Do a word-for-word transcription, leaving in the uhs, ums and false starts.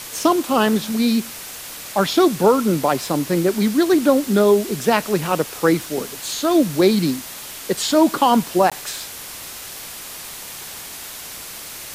Sometimes we are so burdened by something that we really don't know exactly how to pray for it. It's so weighty. It's so complex.